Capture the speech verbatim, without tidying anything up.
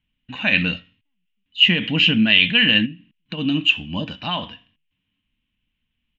快乐，却不是每个人都能触摸得到的。